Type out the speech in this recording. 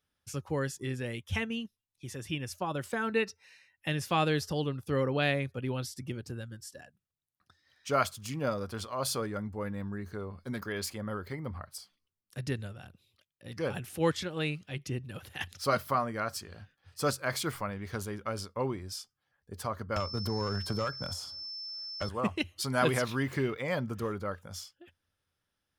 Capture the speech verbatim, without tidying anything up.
This, of course, is a Chemi. He says he and his father found it, and his father has told him to throw it away, but he wants to give it to them instead. Josh, did you know that there's also a young boy named Riku in the greatest game ever, Kingdom Hearts? I did know that. Good. Unfortunately, I did know that. So I finally got to you. So it's extra funny because they, as always, they talk about the door to darkness as well. So now we have Riku and the door to darkness.